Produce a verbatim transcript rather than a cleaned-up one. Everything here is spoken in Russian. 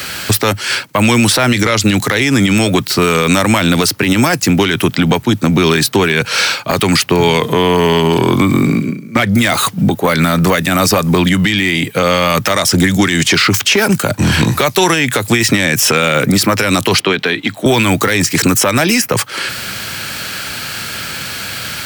Просто, по-моему, сами граждане Украины не могут нормально воспринимать, тем более тут любопытна была история о том, что э, на днях, буквально два дня назад, был юбилей э, Тараса Григорьевича Шевченко, угу. который, как выясняется, несмотря на то, что это икона украинских националистов,